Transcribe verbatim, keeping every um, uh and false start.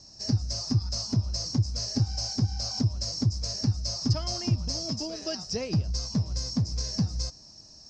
Tony Boom Boom Badea.